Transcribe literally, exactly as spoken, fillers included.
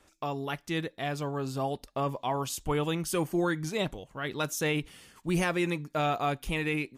elected as a result of our spoiling. So, for example, right, let's say we have an, uh, a candidate